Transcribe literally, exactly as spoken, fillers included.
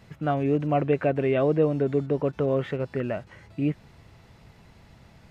ನಾವು ಯೂಸ್ ಮಾಡಬೇಕಾದ್ರೆ ಯಾವುದೇ ಒಂದು ದುಡ್ಡು ಕೊಟ್ಟು ಅವಶ್ಯಕತೆ ಇಲ್ಲ. ಈ